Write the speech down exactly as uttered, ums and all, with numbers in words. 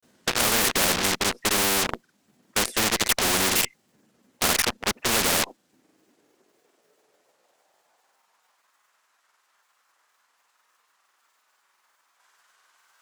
Na verdade, você, as suas escolhas, acho muito legal.